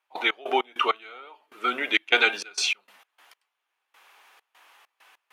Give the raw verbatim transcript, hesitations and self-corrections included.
des robots nettoyeurs venus des canalisations.